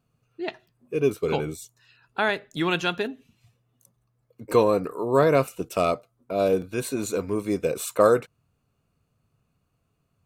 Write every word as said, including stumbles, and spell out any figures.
Yeah. It is what cool. it is. All right. You want to jump in? Going right off the top, uh, this is a movie that scarred